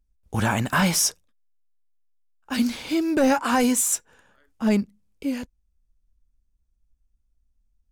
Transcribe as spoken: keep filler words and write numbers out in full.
Oder ein Eis. Ein Himbeereis. Ein Erd...